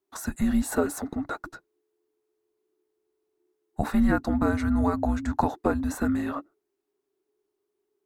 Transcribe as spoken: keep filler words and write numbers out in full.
se hérissa à son contact. Ophélia tomba à genoux à gauche du corps pâle de sa mère.